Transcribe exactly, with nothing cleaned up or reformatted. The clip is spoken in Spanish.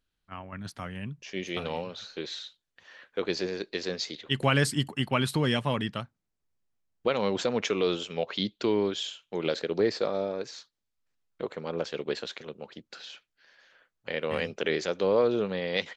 Ah, bueno, está bien, Sí, sí, está no, bien. es, es- creo que es, es- es sencillo. ¿Y cuál es, y, cu- y cuál es tu bebida favorita? Bueno, me gustan mucho los mojitos o las cervezas. Creo que más las cervezas que los mojitos. Pero Ok. entre esas dos me,